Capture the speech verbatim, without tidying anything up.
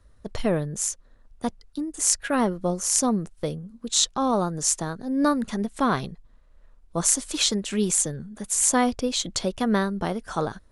Appearance, that indescribable something which all understand and none can define, was sufficient reason that society should take a man by the collar.